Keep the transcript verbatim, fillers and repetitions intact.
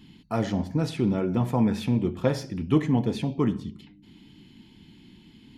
Agence nationale d'information de presse et de documentation politique.